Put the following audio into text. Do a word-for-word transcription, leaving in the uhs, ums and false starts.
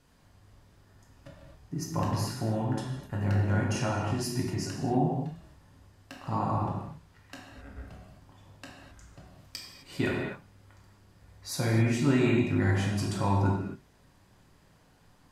This bond is formed and there are no charges because all are here. So usually the reactions are told that